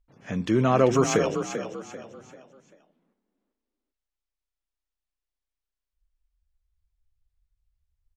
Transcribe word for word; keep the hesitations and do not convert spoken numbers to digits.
and do not overfill.